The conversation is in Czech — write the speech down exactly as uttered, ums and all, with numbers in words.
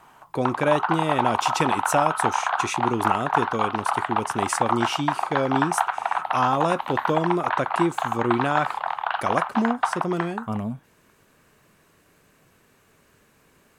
Konkrétně na Chichen Itza, což Češi budou znát, je to jedno z těch vůbec nejslavnějších míst, ale potom taky v ruinách Calakmu se to jmenuje? Ano.